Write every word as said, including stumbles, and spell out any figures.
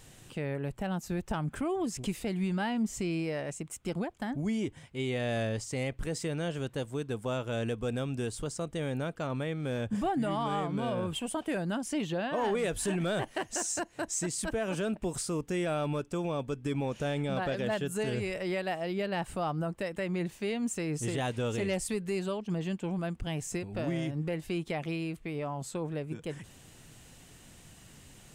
Que le talentueux Tom Cruise qui fait lui-même ses, euh, ses petites pirouettes, hein? Oui, et euh, c'est impressionnant, je vais t'avouer, de voir euh, le bonhomme de soixante et un ans quand même. Euh, bonhomme, euh... soixante et un ans, c'est jeune. Oh oui, absolument. C'est super jeune pour sauter en moto, en bas des montagnes, en ben, parachute. Il y, y, y a la forme. Donc, t'as, t'as aimé le film. C'est, c'est, J'ai adoré. C'est la suite des autres, j'imagine, toujours le même principe. Oui. Euh, une belle fille qui arrive, puis on sauve la vie de quelqu'un.